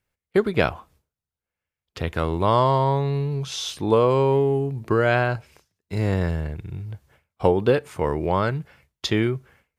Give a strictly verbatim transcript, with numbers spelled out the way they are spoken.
Here we go. Take a long, slow breath in. Hold it for one, two,